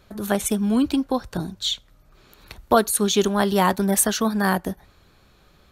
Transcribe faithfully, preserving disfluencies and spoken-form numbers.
vai ser muito importante. Pode surgir um aliado nessa jornada.